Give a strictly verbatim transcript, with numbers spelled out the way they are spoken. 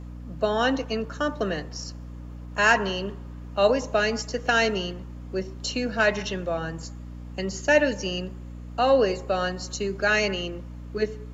Bond in complements. Adenine always binds to thymine with two hydrogen bonds, and cytosine always bonds to guanine with